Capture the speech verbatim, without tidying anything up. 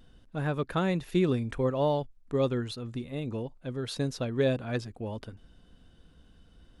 I have a kind feeling toward all brothers of the angle ever since I read Isaac Walton.